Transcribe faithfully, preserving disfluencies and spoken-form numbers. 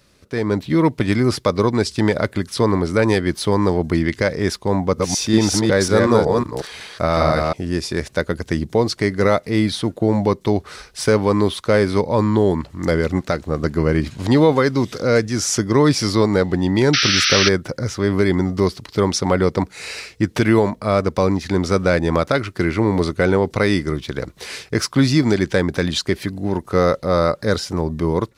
Entertainment Europe поделилась подробностями о коллекционном издании авиационного боевика Ace Combat семь Skyzone. А, если, так как это японская игра, Ace Combat семь Skyzone Unknown, наверное, так надо говорить. В него войдут а, диск с игрой, сезонный абонемент, предоставляет а, своевременный доступ к трем самолетам и трем а, дополнительным заданиям, а также к режиму музыкального проигрывателя. Эксклюзивная летая металлическая фигурка а, Arsenal Bird,